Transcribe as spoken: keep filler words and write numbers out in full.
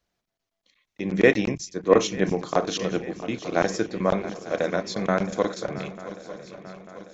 Den Wehrdienst der Deutschen Demokratischen Republik leistete man bei der Nationalen Volksarmee.